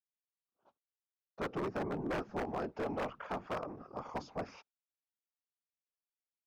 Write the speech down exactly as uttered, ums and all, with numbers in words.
Dydw i ddim yn meddwl mai dyna'r cyfan, achos mae llawer